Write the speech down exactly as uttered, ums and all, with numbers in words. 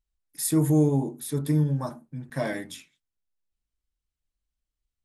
se eu vou, se eu tenho uma, um card